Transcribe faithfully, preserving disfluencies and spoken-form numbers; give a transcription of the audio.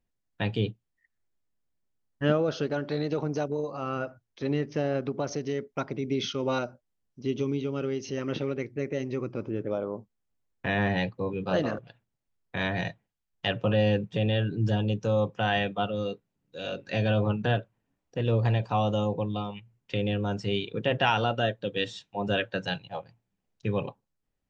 নাকি? হ্যাঁ, অবশ্যই, কারণ ট্রেনে যখন যাব আহ ট্রেনের আহ, দুপাশে যে প্রাকৃতিক দৃশ্য বা যে জমি জমা রয়েছে আমরা সেগুলো দেখতে দেখতে এনজয় করতে করতে যেতে পারবো। হ্যাঁ হ্যাঁ, খুবই তাই ভালো না? হবে। হ্যাঁ হ্যাঁ। এরপরে ট্রেনের জার্নি তো প্রায় বারো আহ, এগারো ঘন্টার। তাহলে ওখানে খাওয়া দাওয়া করলাম ট্রেনের মাঝেই, ওটা একটা আলাদা একটা বেশ মজার একটা জার্নি হবে। কি বলো?